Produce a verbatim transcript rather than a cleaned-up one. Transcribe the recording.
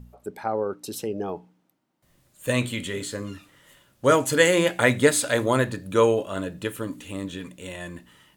the power to say no. Thank you, Jason. Well, today I guess I wanted to go on a different tangent and